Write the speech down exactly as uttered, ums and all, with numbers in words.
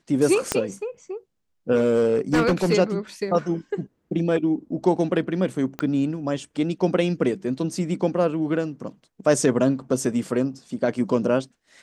tive esse receio. Sim, sim, sim. Uh, e não, então, como percebo, já tinha comprado o primeiro, o que eu comprei primeiro foi o pequenino, mais pequeno, e comprei em preto. Então decidi comprar o grande, pronto. Vai ser branco para ser diferente, fica aqui o contraste.